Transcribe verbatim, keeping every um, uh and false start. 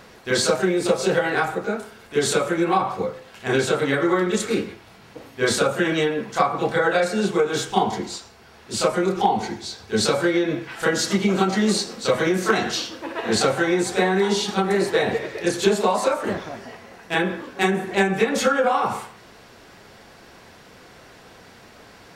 They're suffering in sub-Saharan Africa, they're suffering in Rockport, and they're suffering everywhere in between. They're suffering in tropical paradises where there's palm trees. They're suffering with palm trees. They're suffering in French-speaking countries, suffering in French. They're suffering in Spanish, countries in Spanish. It's just all suffering. And, and, and then turn it off.